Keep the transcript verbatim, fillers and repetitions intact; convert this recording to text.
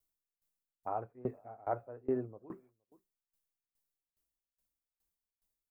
عارف ايه عارفه ايه المغول؟